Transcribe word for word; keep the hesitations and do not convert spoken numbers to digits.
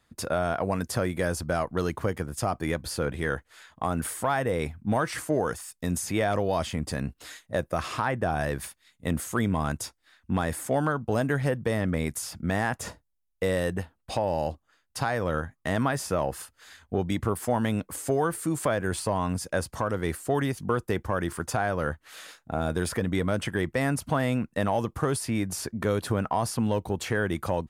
Uh, I want to tell you guys about really quick at the top of the episode here. On Friday, March fourth in Seattle, Washington, at the High Dive in Fremont, my former Blenderhead bandmates, Matt, Ed, Paul, Tyler, and myself will be performing four Foo Fighters songs as part of a fortieth birthday party for Tyler. Uh, there's going to be a bunch of great bands playing, and all the proceeds go to an awesome local charity called